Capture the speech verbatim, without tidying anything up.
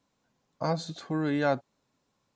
阿斯托瑞亚